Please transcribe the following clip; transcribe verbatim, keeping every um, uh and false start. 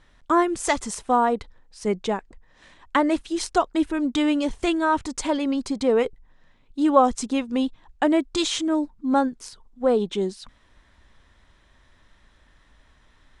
"I'm satisfied," said Jack, "and if you stop me from doing a thing after telling me to do it, you are to give me an additional month's wages."